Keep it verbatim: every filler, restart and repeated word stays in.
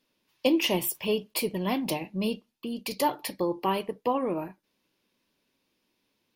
Interest paid to the lender may be deductible by the borrower.